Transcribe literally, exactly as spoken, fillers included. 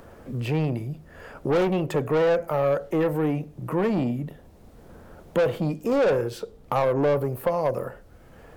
genie, waiting to grant our every greed, but He is our loving Father,